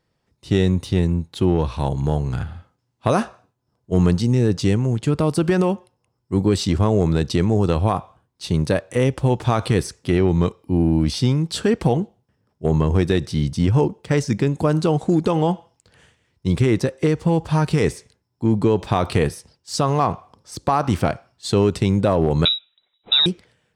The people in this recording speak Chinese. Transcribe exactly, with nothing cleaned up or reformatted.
天天做好梦啊。好啦，我们今天的节目就到这边咯。如果喜欢我们的节目的话，请在 Apple Podcast 给我们五星吹捧，我们会在几集后开始跟观众互动哦。你可以在 Apple Podcast、Google Podcast、SoundOn、Spotify 收听到我们。